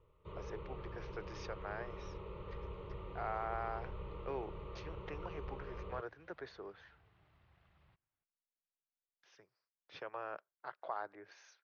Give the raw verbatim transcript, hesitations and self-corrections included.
as repúblicas tradicionais, a... Oh, tinha, tem uma república que mora trinta pessoas. Sim. Chama Aquários.